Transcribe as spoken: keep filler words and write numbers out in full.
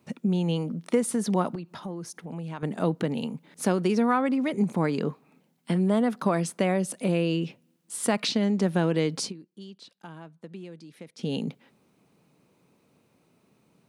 meaning this is what we post when we have an opening. So these are already written for you. And then, of course, there's a section devoted to each of the B O D fifteen.